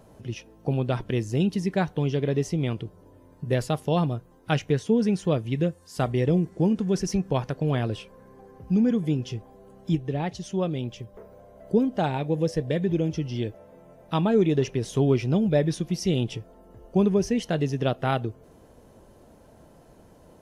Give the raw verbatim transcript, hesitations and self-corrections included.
como dar presentes e cartões de agradecimento. Dessa forma, as pessoas em sua vida saberão quanto você se importa com elas. Número vinte. Hidrate sua mente. Quanta água você bebe durante o dia? A maioria das pessoas não bebe o suficiente. Quando você está desidratado,